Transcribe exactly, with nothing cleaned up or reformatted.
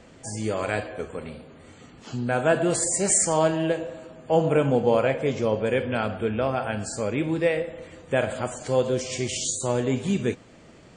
زیارت بکنید. نود و سه سال عمر مبارک جابر ابن عبدالله انصاری بوده. در هفتاد و شش سالگی به